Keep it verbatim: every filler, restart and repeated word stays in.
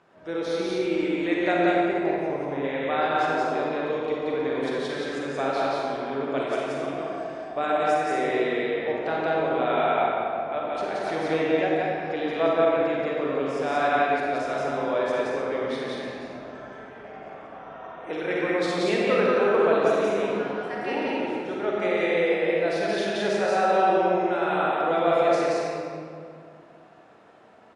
Pero sí, lentamente, conforme van desarrollando todo tipo de negociaciones de paz con el pueblo palestino, van este, optando por la acción bélica que les va a permitir colonizar y desplazarlo a estas negociaciones. El reconocimiento del pueblo palestino, yo creo que en Naciones Unidas ha dado una prueba fehaciente.